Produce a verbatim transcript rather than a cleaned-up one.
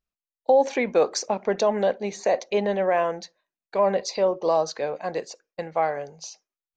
All three books are predominantly set in and around Garnet Hill, Glasgow and its environs.